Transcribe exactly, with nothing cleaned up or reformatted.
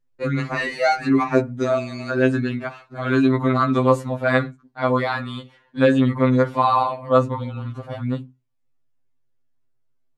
لأن حقيقي يعني الواحد آه، لازم ينجح أو لازم يكون عنده بصمة، فاهم؟ أو يعني لازم يكون يرفع راسه من، أنت فاهمني؟